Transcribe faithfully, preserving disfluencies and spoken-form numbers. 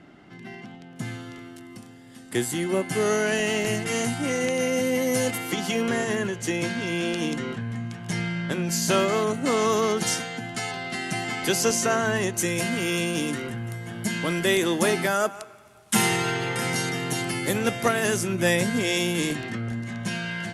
'Cause you were bred for humanity and sold to society. One day you'll wake up in the present day